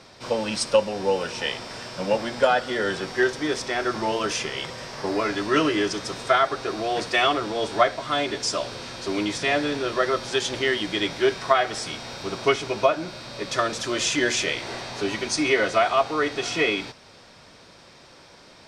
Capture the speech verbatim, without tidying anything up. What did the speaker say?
Coalise double roller shade. And what we've got here is, it appears to be a standard roller shade, but what it really is, it's a fabric that rolls down and rolls right behind itself. So when you stand in the regular position here, you get a good privacy. With a push of a button, it turns to a sheer shade. So as you can see here, as I operate the shade,